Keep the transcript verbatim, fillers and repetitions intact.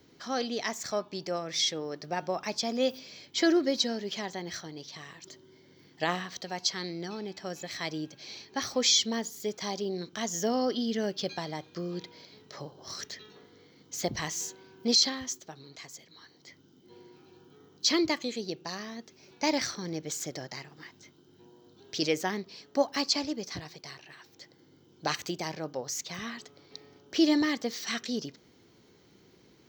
حالی از خواب بیدار شد و با عجله شروع به جارو کردن خانه کرد. رفت و چند نان تازه خرید و خوشمزه ترین غذایی را که بلد بود پخت. سپس نشست و منتظر ماند. چند دقیقه بعد در خانه به صدا درآمد. پیرزن با عجله به طرف در رفت. وقتی در را باز کرد، پیرمرد فقیری